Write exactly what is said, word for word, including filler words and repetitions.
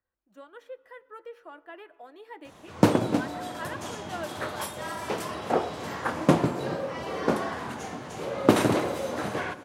জনশিক্ষার প্রতি সরকারের অনীহা দেখে মাথা খারাপ হয়ে যাওয়ার